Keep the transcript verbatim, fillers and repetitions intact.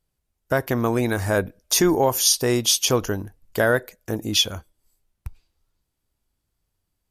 Beck and Melina had two off-stage children, Garrick and Isha.